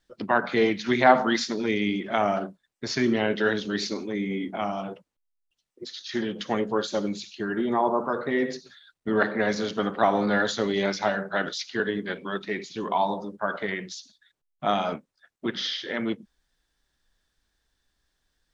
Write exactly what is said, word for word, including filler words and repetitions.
the barcades. We have recently, uh, the city manager has recently uh, instituted twenty-four seven security in all of our parkades. We recognize there's been a problem there, so he has hired private security that rotates through all of the parkades, uh, which, and we